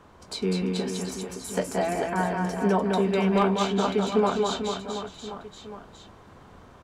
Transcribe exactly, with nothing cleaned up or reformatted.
to just, just sit there and not do very much, not do too much.